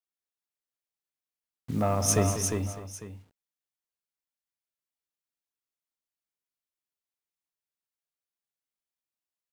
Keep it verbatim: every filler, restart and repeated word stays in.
No, sí, sí.